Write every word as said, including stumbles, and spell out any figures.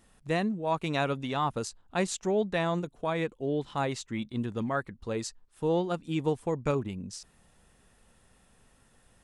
Then, walking out of the office, I strolled down the quiet old high street into the marketplace, full of evil forebodings.